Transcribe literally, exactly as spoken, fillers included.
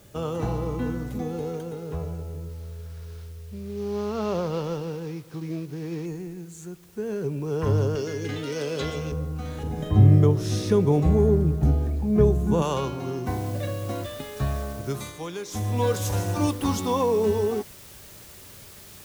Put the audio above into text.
Ai, que lindeza tamanha, meu chão, meu monte, meu vale, de folhas, flores, frutos doces.